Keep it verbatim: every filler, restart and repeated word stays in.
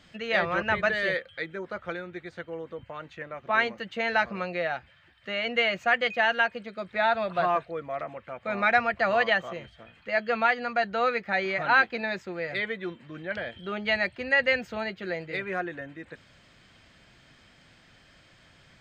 दिया वरना बच्चे इधर उता खड़े होंदे किसे कोल तो पाँच छह लाख पाँच तो छह लाख मंगया ते इंदे साढ़े चार लाख च को प्यार हो बस हां कोई माड़ा मोटा कोई माड़ा मोटा हो जासे ते अगे माज नंबर दो भी खाई है आ किनवे सुवे ए भी दूंजन है दूंजन किन्ने दिन सोनी च लेंदे ए भी हाले लेंदी ते